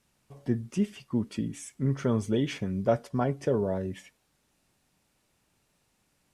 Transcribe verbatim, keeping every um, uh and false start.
of the difficulties in translation that might arise.